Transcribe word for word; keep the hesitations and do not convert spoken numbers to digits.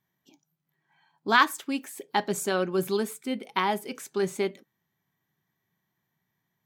Last week's episode was listed as explicit.